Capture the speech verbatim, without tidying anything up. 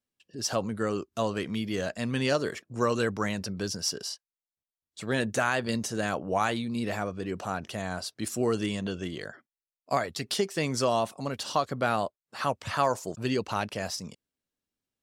has helped me grow Elevate Media and many others grow their brands and businesses. So we're going to dive into that, why you need to have a video podcast before the end of the year. All right, to kick things off, I'm going to talk about how powerful video podcasting is.